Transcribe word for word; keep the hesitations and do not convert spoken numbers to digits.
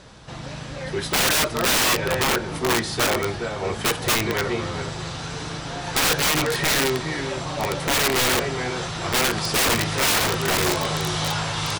So we started out the day at one forty-seven on a fifteen minute run. eighty-two on a twenty minute, one seventy-five on a twenty-one.